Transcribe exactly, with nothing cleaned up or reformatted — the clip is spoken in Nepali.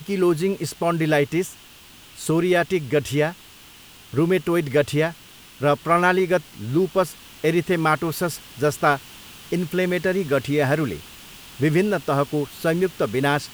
एन्किलोजिङ स्पन्डिलाइटिस, सोरियाटिक गठिया, रुमेटोइड गठिया र प्रणालीगत लुपस एरिथेमाटोसस जस्ता इन्फ्लेमेटरी गठियाहरूले विभिन्न तहको संयुक्त विनाश